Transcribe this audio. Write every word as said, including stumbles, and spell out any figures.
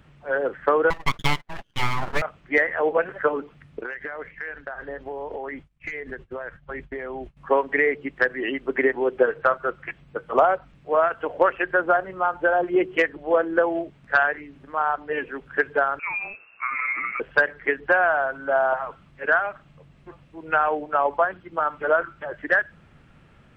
فورا بیای ئەوە نەکەوت ڕێژا و شوێن داڵێ بۆ ئەوەی چێ لە دوای خۆی بێ و کۆنگرەیەکی تەبیعی بگرێ بۆ دەرسان دەستکرد دەسەڵات و تو خۆشت دەزانی مام جەلال یەکێک بووە لەو کاریزما مێژ و کردان سەرکردە لە عێراق و ناو ناوبانگی مام جەلال و تاسیرات